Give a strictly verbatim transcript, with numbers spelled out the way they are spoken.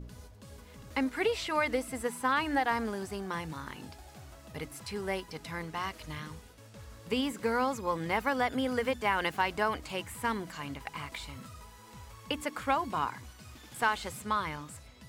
I'm pretty sure this is a sign that I'm losing my mind, but it's too late to turn back now. These girls will never let me live it down if I don't take some kind of action. It's a crowbar. Sasha smiles,